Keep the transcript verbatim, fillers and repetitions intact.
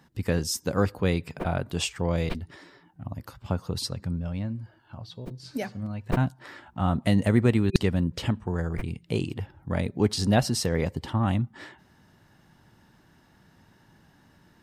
because the earthquake uh, destroyed I don't know, like probably close to like a million households, yeah. something like that. Um, and everybody was given temporary aid, right, which is necessary at the time.